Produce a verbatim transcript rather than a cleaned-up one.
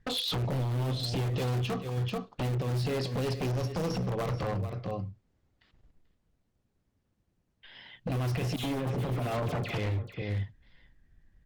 son como unos siete, ocho, entonces puedes pedirlos todos y probar todo, probar todo. Nada más que sí, voy a estar preparado para que, que